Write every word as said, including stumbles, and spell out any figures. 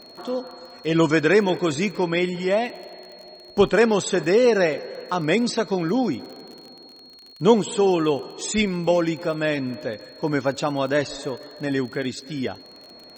e lo vedremo così come Egli è, potremo sedere a mensa con Lui, non solo simbolicamente come facciamo adesso nell'Eucaristia,